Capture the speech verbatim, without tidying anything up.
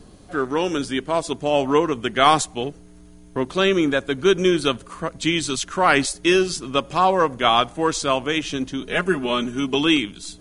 After Romans, the Apostle Paul wrote of the gospel, proclaiming that the good news of Jesus Christ is the power of God for salvation to everyone who believes.